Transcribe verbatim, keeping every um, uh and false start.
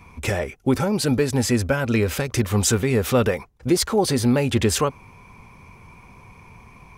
Okay, with homes and businesses badly affected from severe flooding, this causes major disruption.